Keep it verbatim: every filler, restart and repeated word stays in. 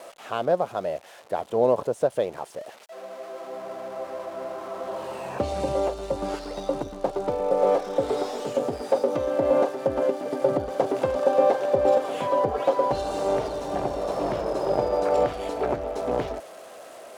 همه و همه در دو نقطه صفر این هفته.